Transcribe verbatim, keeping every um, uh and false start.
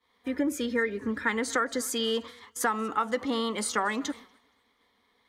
You can see here, you can kind of start to see some of the paint is starting to